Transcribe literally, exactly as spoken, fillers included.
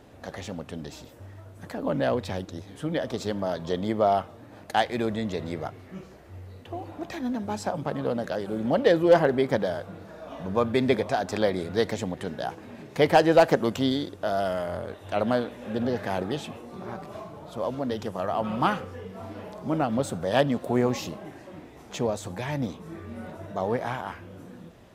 ka kashe mutum da shi. Kaga wannan ya wuce haƙi. Su ne ake ce ma Geneva, ƙa'idodin Geneva. To mutanen nan ba sa amfani da wannan ƙa'idodi. Wanda ya zo ya harbe ka da babban bindiga ta artillery zai kashe mutum ɗaya. Kai ka je za ka ɗauki ƙaramar bindiga ka harbe shi. So abubuwan da yake faru, amma muna musu bayani ko yaushe cewa su gane ba wai a'a